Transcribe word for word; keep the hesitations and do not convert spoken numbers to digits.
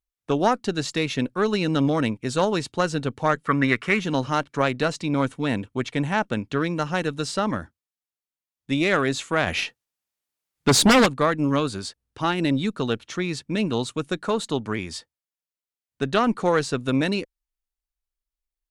The walk to the station early in the morning is always pleasant apart from the occasional hot, dry, dusty north wind which can happen during the height of the summer. The air is fresh. The smell of garden roses, pine and eucalypt trees mingles with the coastal breeze. The dawn chorus of the many